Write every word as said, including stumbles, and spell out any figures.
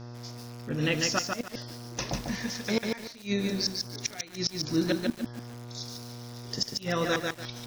For the next side, I actually use try use glue gun to see how that